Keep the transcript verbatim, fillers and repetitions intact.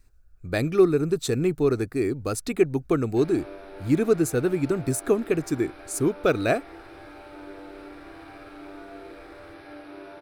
பெங்களூர்ல இருந்து சென்னை போறதுக்கு பஸ் டிக்கெட் புக் பண்ணும்போது இருபது சதவிகிதம் டிஸ்கவுண்ட் கிடைச்சது, சூப்பர்ல!